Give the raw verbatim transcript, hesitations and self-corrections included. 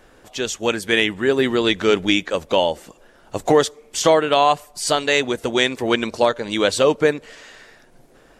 Just what has been a really, really good week of golf. Of course, started off Sunday with the win for Wyndham Clark in the U S Open.